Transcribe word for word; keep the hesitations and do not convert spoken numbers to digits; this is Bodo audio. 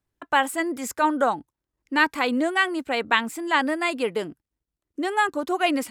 पारसेन्ट डिसकाउन्ट दं, नाथाय नों आंनिफ्राय बांसिन लानो नागिरदों। नों आंखौ थगायनो सान्दों।